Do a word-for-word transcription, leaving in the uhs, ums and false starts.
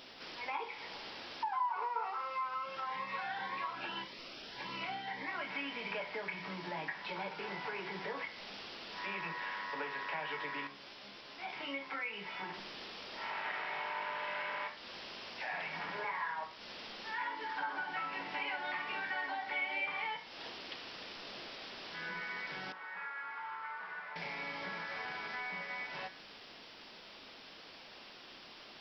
Relax. Now it's easy to get silky smooth legs. Gillette Venus Breeze is built. Even the latest casualty being... Let's Venus Breeze. Okay. Now. I just wanna make you feel like you never did.